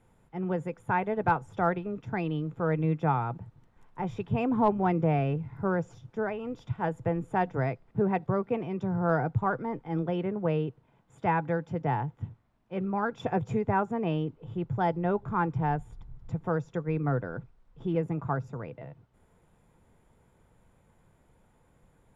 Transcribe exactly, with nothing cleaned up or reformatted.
and was excited about starting training for a new job. As she came home one day, her estranged husband, Cedric, who had broken into her apartment and laid in wait, stabbed her to death. In March of two thousand eight, he pled no contest to first-degree murder. He is incarcerated.